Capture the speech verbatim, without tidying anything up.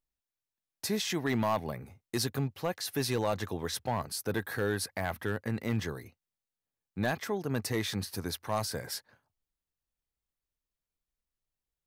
Tissue remodeling is a complex physiological response that occurs after an injury. Natural limitations to this process